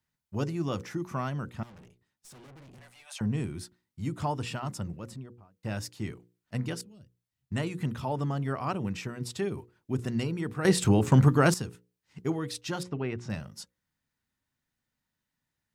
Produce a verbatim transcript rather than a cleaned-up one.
Whether you love true crime or comedy, celebrity interviews or news, you call the shots on what's in your podcast queue. And guess what? Now you can call them on your auto insurance too with the Name Your Price tool from Progressive. It works just the way it sounds.